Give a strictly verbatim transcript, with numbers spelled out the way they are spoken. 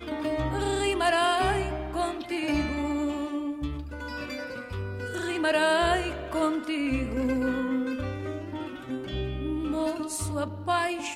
Rimarei contigo, rimarei contigo, moço apaixonado.